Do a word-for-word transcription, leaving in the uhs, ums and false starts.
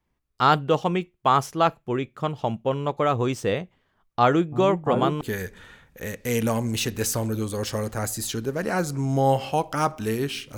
আঠ দশমিক পাঁচ লাখ পৰীক্ষণ সম্পন্ন কৰা হৈছে. আৰোগ্যৰ ক্ৰমান্বয়ে اعلام میشه دسامبر دو هزار و چهار تأسیس شده ولی از ماه‌ها قبلش